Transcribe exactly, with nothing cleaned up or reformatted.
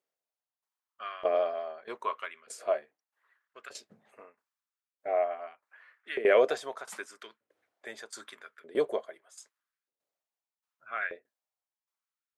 ああ、よくわかります。はい。私、うん。ああ、いやいや、私もかつてずっと電車通勤だったんで、よくわかります。はい。